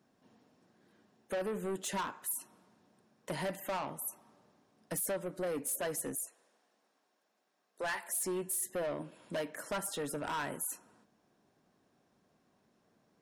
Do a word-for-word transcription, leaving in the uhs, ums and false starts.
Brother Vu chops. The head falls. A silver blade slices. Black seeds spill like clusters of eyes.